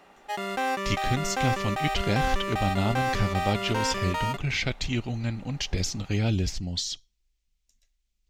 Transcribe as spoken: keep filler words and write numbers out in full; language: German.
Die Künstler von Utrecht übernahmen Caravaggios Hell-Dunkel-Schattierungen und dessen Realismus.